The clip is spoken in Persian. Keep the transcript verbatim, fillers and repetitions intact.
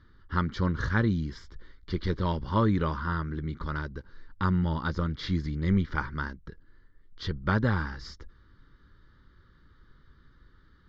همچون خری است که کتاب‌هایی را حمل می‌کند اما از آن چیزی نمی‌فهمد. چه بد است.